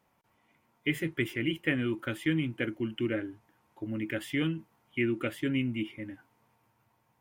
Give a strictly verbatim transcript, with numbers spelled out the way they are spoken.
Es especialista en educación intercultural, comunicación y educación indígena.